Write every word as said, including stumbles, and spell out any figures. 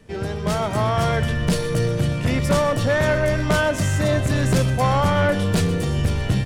Feeling my heart keeps on tearing my senses apart.